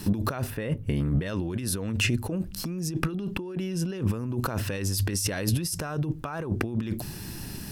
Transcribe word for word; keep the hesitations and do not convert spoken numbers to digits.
do café em Belo Horizonte, com quinze produtores levando cafés especiais do estado para o público.